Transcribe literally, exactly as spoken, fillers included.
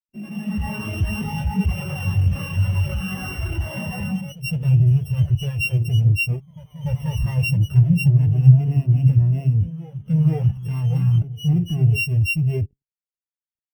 ชีวิต